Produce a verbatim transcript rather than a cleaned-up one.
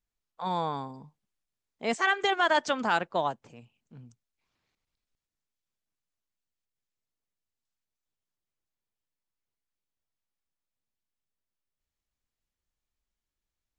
어. 이게 사람들마다 좀 다를 것 같아. 음.